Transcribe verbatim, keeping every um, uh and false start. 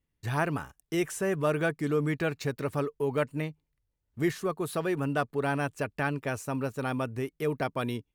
झारमा एक सय वर्ग किलोमिटर क्षेत्रफल ओगट्ने विश्वको सबैभन्दा पुराना चट्टानका संरचनामध्ये एउटा पनि